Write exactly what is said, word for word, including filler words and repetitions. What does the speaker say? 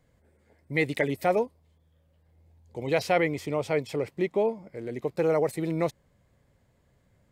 medicalizado. Como ya saben, y si no lo saben se lo explico, el helicóptero de la Guardia Civil no